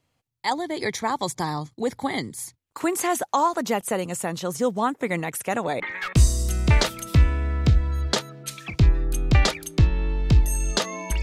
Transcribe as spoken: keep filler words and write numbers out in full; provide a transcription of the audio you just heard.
Elevate your travel style with Quince. Quince has all the jet-setting essentials you'll want for your next getaway.